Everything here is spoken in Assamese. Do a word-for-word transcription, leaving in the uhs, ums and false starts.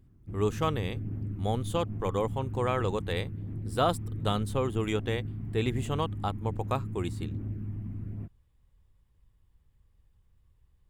ৰোশনে মঞ্চত প্ৰদৰ্শন কৰাৰ লগতে জাষ্ট ডান্সৰ জৰিয়তে টেলিভিছনত আত্মপ্ৰকাশ কৰিছিল।